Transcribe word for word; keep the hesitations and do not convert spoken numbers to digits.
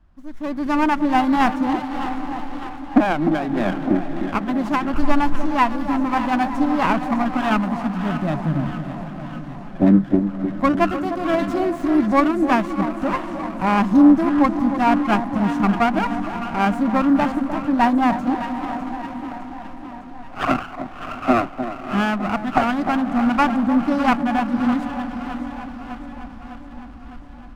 ফরিদুজ্জামান, আপনি লাইনে আছেন? হ্যাঁ, আমি লাইনে আছি। আপনাকে স্বাগত জানাচ্ছি, আগেই ধন্যবাদ জানাচ্ছি আর সময় করে আমাদের সাথে যোগ দেওয়ার জন্য। কলকাতা থেকে রয়েছেন শ্রী বরুণ দাশগুপ্ত, হিন্দু পত্রিকার প্রাক্তন সম্পাদক। শ্রী বরুণ দাশগুপ্ত, আপনি লাইনে আছেন? আপনাকে অনেক অনেক ধন্যবাদ দুজনকেই। আপনারা দুজনে